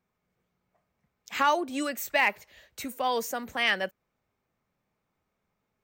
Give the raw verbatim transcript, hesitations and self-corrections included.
How do you expect to follow some plan that's